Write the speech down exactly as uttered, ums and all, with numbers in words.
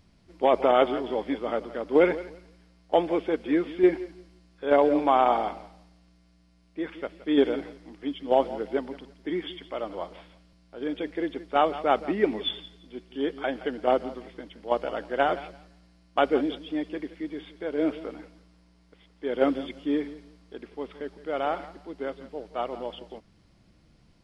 Boa tarde, os ouvintes da Rádio Educadora. Como você disse, é uma terça-feira, vinte e nove de dezembro, muito triste para nós. A gente acreditava, sabíamos de que a enfermidade do Vicente Bota era grave, mas a gente tinha aquele fio de esperança, né? Esperando de que ele fosse recuperar e pudesse voltar ao nosso convívio.